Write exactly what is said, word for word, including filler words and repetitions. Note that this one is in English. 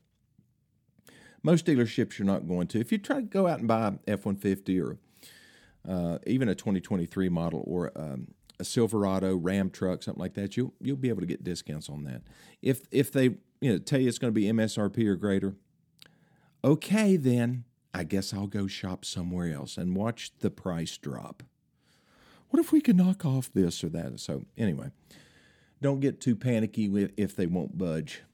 Most dealerships you're not going to. If you try to go out and buy F one fifty or uh, even a twenty twenty-three model or um, a Silverado, Ram truck, something like that, you'll you'll be able to get discounts on that. If if they you know tell you it's going to be M S R P or greater, okay, then I guess I'll go shop somewhere else and watch the price drop. What if we could knock off this or that? So anyway, don't get too panicky if they won't budge.